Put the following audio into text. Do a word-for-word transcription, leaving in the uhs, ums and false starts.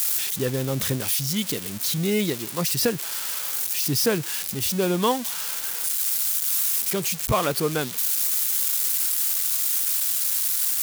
Il y avait un entraîneur physique, il y avait un kiné, il y avait... moi j'étais seul. J'étais seul. Mais finalement, quand tu te parles à toi-même,